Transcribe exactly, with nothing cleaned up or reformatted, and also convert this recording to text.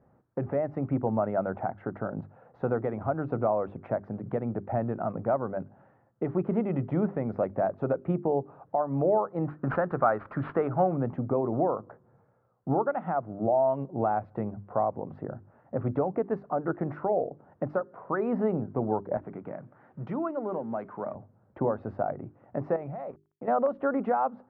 advancing people money on their tax returns, so they're getting hundreds of dollars of checks and getting dependent on the government. If we continue to do things like that so that people are more in incentivized to stay home than to go to work, we're going to have long-lasting problems here. If we don't get this under control and start praising the work ethic again, doing a little micro to our society and saying, hey, you know, those dirty jobs,